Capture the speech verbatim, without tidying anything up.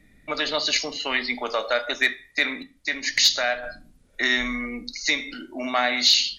uma das nossas funções enquanto autarcas é ter, termos que estar um, sempre o mais